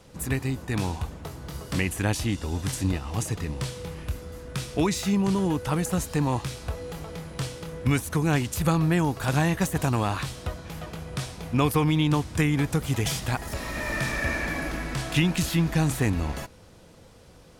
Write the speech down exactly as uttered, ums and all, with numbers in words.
連れて行っても珍しい動物に会わせても美味しいものを食べさせても、息子が一番目を輝かせたのはのぞみに乗っている時でした。近畿新幹線の